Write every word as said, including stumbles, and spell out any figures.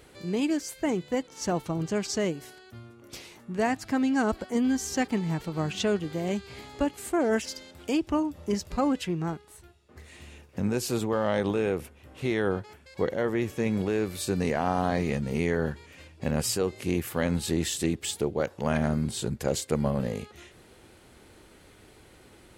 made us think that cell phones are safe. That's coming up in the second half of our show today. But first, April is Poetry Month. And this is where I live, here, where everything lives in the eye and ear, and a silky frenzy steeps the wetlands in testimony.